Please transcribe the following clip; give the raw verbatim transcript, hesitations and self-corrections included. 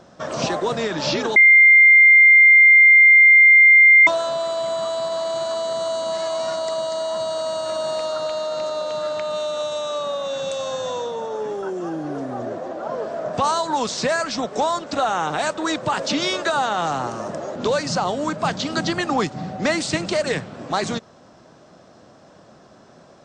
Chegou nele, girou. Paulo Sérgio contra, é do Ipatinga. dois a um, Ipatinga diminui, meio sem querer, mas o